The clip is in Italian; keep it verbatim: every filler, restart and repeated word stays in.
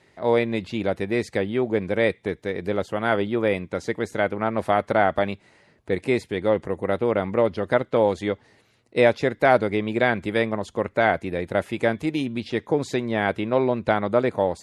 O N G, la tedesca Jugendrettet, e della sua nave Juventa, sequestrata un anno fa a Trapani, perché, spiegò il procuratore Ambrogio Cartosio, è accertato che i migranti vengono scortati dai trafficanti libici e consegnati non lontano dalle coste